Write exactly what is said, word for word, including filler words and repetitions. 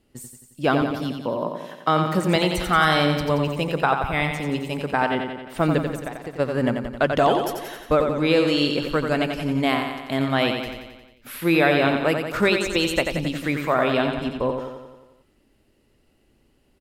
young people, because um, many times when we think about parenting, we think about it from the perspective of an adult, but really if we're going to connect and like free our young, like create space that can be free for our young people,